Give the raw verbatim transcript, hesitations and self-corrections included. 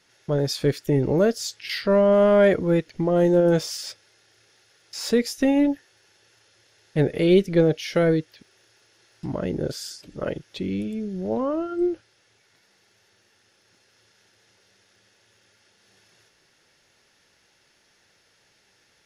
minus fifteen. Let's try with minus sixteen. And eight, gonna try with minus ninety-one.